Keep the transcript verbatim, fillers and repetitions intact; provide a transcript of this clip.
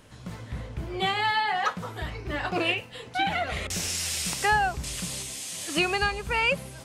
No! No. Wait. Go! Zoom in on your face.